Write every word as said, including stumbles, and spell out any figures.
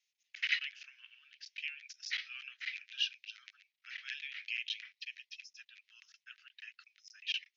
Like from my own experience as a learner of English and German, I value engaging activities that involve everyday conversation.